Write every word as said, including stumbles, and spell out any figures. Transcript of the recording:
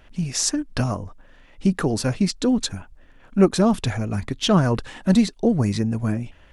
He is so dull. He calls her his daughter, looks after her like a child, and is always in the way.